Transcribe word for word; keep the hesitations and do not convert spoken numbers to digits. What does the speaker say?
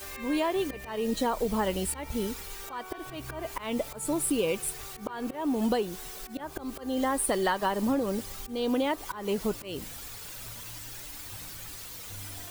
भुयारी गटारींच्या उभारणीसाठी पाथरफेकर and associates Bandra Mumbai या कंपनीला सल्लागार म्हणून नेमण्यात आले होते।